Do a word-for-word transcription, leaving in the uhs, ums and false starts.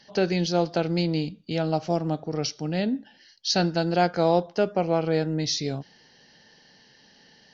opta dins del termini i en la forma corresponent, s'entendrà que opta per la readmissió.